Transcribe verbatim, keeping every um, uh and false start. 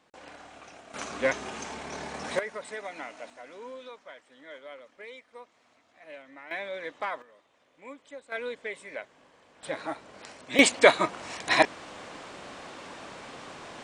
Ya. Soy José Bonalta, saludo para el señor Eduardo Freijo, el hermano de Pablo. Mucho salud y felicidad. Chao. Listo.